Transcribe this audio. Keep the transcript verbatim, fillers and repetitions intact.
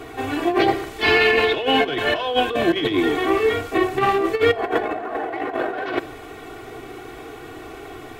So they called a meeting.